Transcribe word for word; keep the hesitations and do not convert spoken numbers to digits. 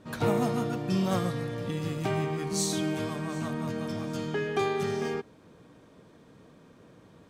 kat nais.